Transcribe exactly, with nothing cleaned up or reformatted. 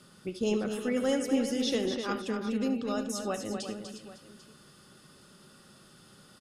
Became a freelance musician after leaving Blood, Sweat and Tears.